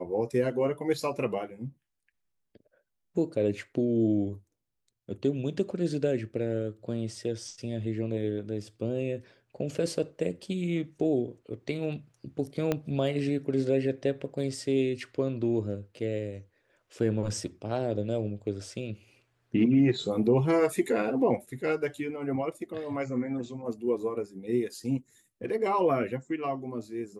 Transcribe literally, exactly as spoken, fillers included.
a volta e agora começar o trabalho, né? Pô, cara, tipo, eu tenho muita curiosidade pra conhecer assim a região da, da Espanha. Confesso até que, pô, eu tenho um pouquinho mais de curiosidade até pra conhecer, tipo, Andorra, que é foi emancipada, né? Alguma coisa assim. Isso, Andorra fica, bom, fica daqui onde eu moro, fica mais ou menos umas duas horas e meia, assim. É legal lá, já fui lá algumas vezes